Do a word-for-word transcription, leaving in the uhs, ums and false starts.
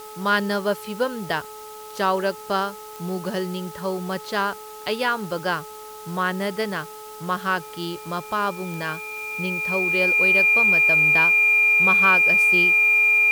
ꯃꯥꯟꯅꯕ ꯐꯤꯚꯝꯗ ꯆꯥꯎꯔꯛꯄ ꯃꯨꯘꯜ ꯅꯤꯡꯊꯧ ꯃꯆꯥ ꯑꯌꯥꯝꯕꯒ ꯃꯥꯟꯅꯗꯅ ꯃꯍꯥꯛꯀꯤ ꯃꯄꯥꯕꯨꯡꯅ ꯅꯤꯡꯊꯧꯔꯦꯜ ꯑꯣꯏꯔꯛꯄ ꯃꯇꯝꯗ ꯃꯍꯥꯛ ꯑꯁꯤ